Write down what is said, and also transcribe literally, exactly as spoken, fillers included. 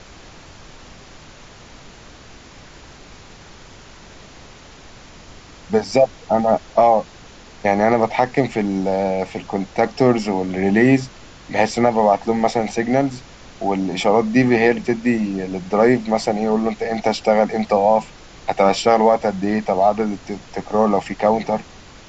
بالظبط. انا اه يعني انا بتحكم في ال في الكونتاكتورز والريليز، بحيث ان انا ببعت لهم مثلا سيجنالز، والاشارات دي هي اللي بتدي للدرايف مثلا ايه، يقول له انت امتى اشتغل امتى اقف، هتبقى اشتغل وقت قد ايه، طب عدد الت- التكرار لو في كاونتر.